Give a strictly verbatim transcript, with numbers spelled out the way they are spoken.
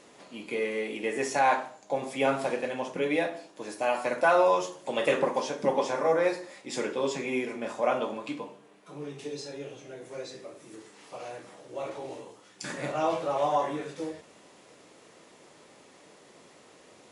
y, que, y desde esa confianza que tenemos previa, pues estar acertados, cometer pocos, pocos errores y sobre todo seguir mejorando como equipo. ¿Cómo le interesaría a Osasuna que fuera ese partido? Para jugar cómodo, cerrado, trabado, abierto.